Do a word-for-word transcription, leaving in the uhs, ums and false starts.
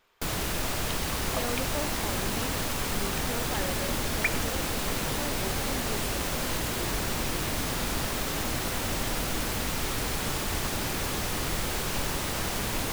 তেওঁলোকৰ সংগীত যুদ্ধৰ কাৰণে মই বহুত বেছি